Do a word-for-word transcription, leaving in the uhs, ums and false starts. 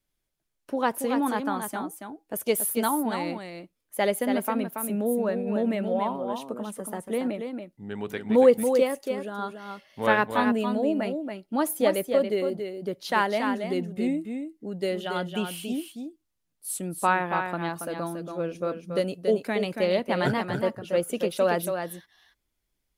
pour attirer, pour attirer mon, attention, mon attention. Parce que parce sinon, que sinon euh, ça laissait de me faire mes petits mots, mots, mots mémoire, je ne sais pas comment ça s'appelait, mais mots étiquettes, ou genre faire apprendre des mots. Moi, s'il n'y avait pas de challenge, de but ou de genre défi, tu me perds à la première seconde. Je vais donner aucun intérêt. Puis à un moment, je vais essayer quelque chose à dire.